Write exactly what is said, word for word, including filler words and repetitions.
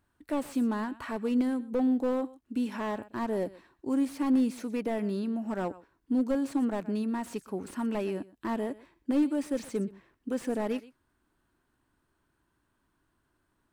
कासिमा थाबैनो बंग, बिहार आरो उरिछानि सुबेदारनि महराव मुगल सम्राटनि मासिखौ सामलायो आरो नै बोसोरसिम बोसोरारि